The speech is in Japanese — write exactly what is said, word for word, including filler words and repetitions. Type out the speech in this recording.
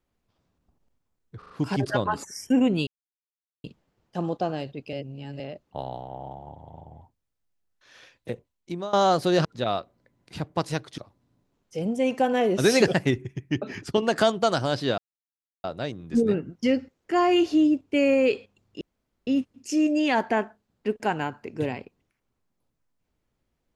腹筋使体まっうんですか？すぐに保たないといけんやで。ああ。え、今、それで、じゃあ、ひゃく発ひゃく中か。全然いかないであ、全然いかなすよ。い。そんな簡単な話じゃないんですね。うん、じゅっかい引いて、いちに当たるかなってぐらい。